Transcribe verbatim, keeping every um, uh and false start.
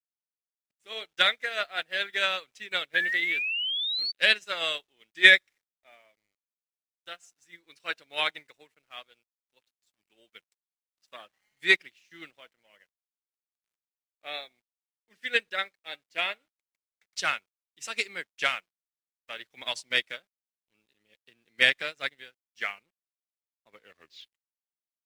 So, danke an Helga und Tina und Henry und Elsa und Dirk, ähm, dass sie uns heute Morgen geholfen haben, Gott zu loben. Es war wirklich schön heute Morgen. Ähm, und vielen Dank an Jan. Jan. Ich sage immer Jan, weil ich komme aus Amerika. Und in Amerika sagen wir Jan, aber er heißt